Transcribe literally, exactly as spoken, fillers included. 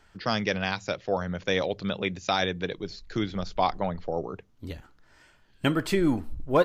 try and get an asset for him if they ultimately decided that it was Kuzma's spot going forward. Yeah. Number two, what